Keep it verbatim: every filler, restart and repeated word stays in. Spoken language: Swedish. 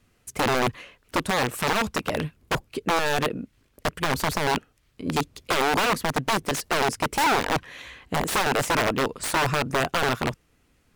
till en totalfanatiker. Och när ett program som sen gick en gång som heter Beatles önsketidningen eh, sändes i radio, så hade Anna-Charlotte